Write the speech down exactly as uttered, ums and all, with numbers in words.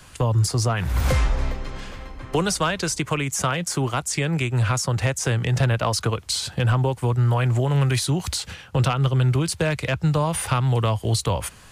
worden zu sein. Bundesweit ist die Polizei zu Razzien gegen Hass und Hetze im Internet ausgerückt. In Hamburg wurden neun Wohnungen durchsucht, unter anderem in Dulsberg, Eppendorf, Hamm oder auch Oosdorf.